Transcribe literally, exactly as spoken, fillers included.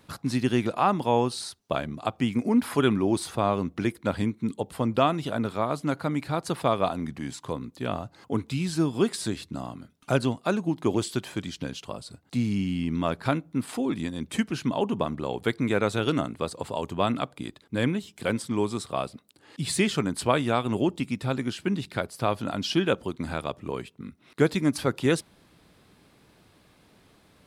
Achten Sie die Regel Arm raus, beim Abbiegen und vor dem Losfahren blickt nach hinten, ob von da nicht ein rasender Kamikaze-Fahrer angedüst kommt. Ja, und diese Rücksichtnahme. Also alle gut gerüstet für die Schnellstraße. Die markanten Folien in typischem Autobahnblau wecken ja das Erinnern, was auf Autobahnen abgeht, nämlich grenzenloses Rasen. Ich sehe schon in zwei Jahren rot digitale Geschwindigkeitstafeln an Schilderbrücken herableuchten. Göttingens Verkehrs